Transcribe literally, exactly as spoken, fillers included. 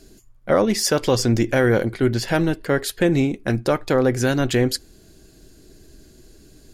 Early settlers in the area included Hamnet Kirkspinney and Doctor Alexander James.